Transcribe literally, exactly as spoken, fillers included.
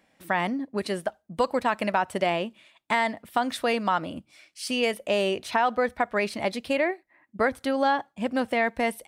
Friend, which is the book we're talking about today, and Feng Shui Mommy. She is a childbirth preparation educator, birth doula, hypnotherapist,